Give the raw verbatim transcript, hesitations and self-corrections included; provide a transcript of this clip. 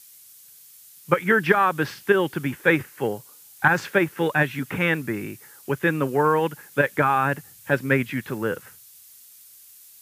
But your job is still to be faithful, as faithful as you can be within the world that God has made you to live.